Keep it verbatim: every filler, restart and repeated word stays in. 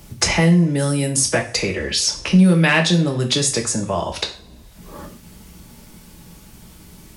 ten million spectators. Can you imagine the logistics involved?